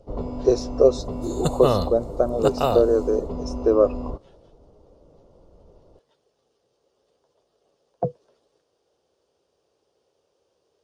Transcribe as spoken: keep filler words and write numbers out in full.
Estos dibujos cuentan la historia de este barco.